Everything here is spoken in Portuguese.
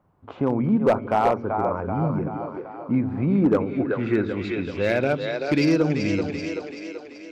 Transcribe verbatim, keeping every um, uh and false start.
tinham ido à casa de Maria e viram o que Jesus fizera, creram nele.